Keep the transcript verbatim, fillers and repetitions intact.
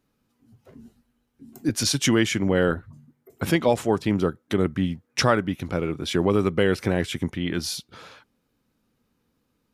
it's a situation where I think all four teams are going to be try to be competitive this year. Whether the Bears can actually compete is